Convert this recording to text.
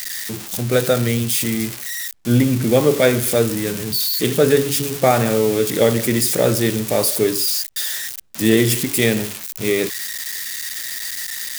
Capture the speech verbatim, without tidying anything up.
completamente limpo, igual meu pai fazia mesmo. Ele fazia a gente limpar, né? Eu, eu adquiri esse prazer de limpar as coisas desde pequeno. E